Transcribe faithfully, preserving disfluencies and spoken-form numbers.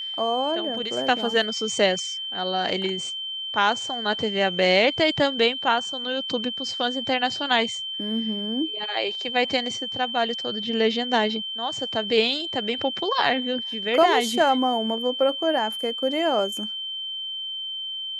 Então, Olha, por que isso que tá legal. fazendo sucesso. Ela, eles passam na T V aberta e também passam no YouTube pros fãs internacionais. Uhum. E aí que vai tendo esse trabalho todo de legendagem. Nossa, tá bem, tá bem popular, viu? De Como verdade. chama uma? Vou procurar, fiquei curiosa.